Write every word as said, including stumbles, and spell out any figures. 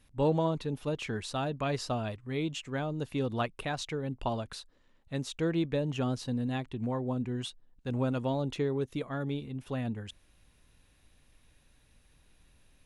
Beaumont and Fletcher, side by side, raged round the field like Castor and Pollux, and sturdy Ben Jonson enacted more wonders than when a volunteer with the army in Flanders.